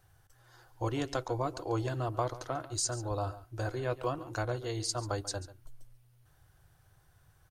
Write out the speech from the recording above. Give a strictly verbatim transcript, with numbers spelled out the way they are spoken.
Horietako bat Oihana Bartra izango da, Berriatuan garaia izan baitzen.